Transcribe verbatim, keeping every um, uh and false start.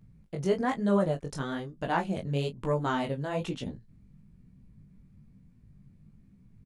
I did not know it at the time, but I had made bromide of nitrogen.